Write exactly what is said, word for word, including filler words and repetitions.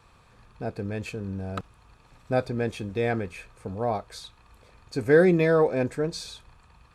not to mention uh, not to mention damage from rocks. It's a very narrow entrance.